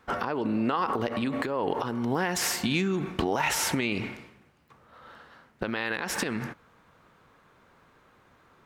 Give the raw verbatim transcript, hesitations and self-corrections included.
I will not let you go unless you bless me." The man asked him,